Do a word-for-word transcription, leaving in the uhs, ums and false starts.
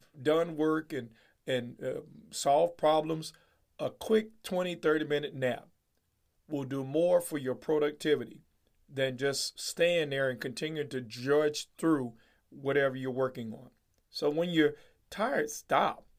done work and, and uh, solved problems, a quick twenty, thirty minute nap will do more for your productivity than just staying there and continuing to judge through whatever you're working on. So when you're tired, stop.